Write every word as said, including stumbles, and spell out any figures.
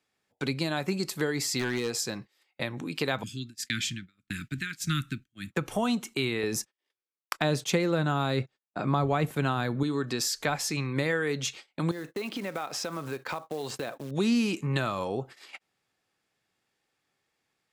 But again, I think it's very serious, and and we could have a whole discussion about that. But that's not the point. The point is, as Chayla and I, uh, my wife and I, we were discussing marriage, and we were thinking about some of the couples that we know.